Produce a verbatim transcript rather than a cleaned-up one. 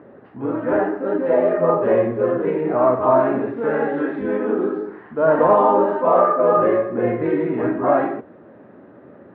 We'll dress the table daintily, our finest treasures use, that all the spark of it may be in bright